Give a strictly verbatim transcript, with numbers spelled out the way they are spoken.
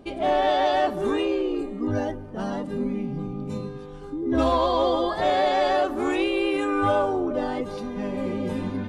Every breath I breathe, know every road I take,